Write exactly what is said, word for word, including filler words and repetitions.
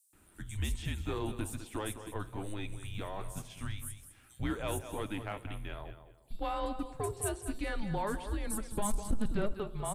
You mentioned, though, that the strikes are going beyond the streets. Where else are they happening now? Well, the protests began largely in response to the death of